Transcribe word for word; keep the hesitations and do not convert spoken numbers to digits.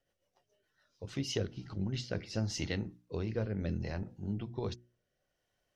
Ofizialki komunistak izan ziren hogeigarren mendean munduko estatu guztietan.